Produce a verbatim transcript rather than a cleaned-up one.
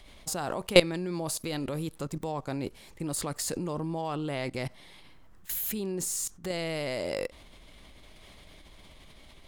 så här, okej, okay, men nu måste vi ändå hitta tillbaka till något slags normalläge. Finns det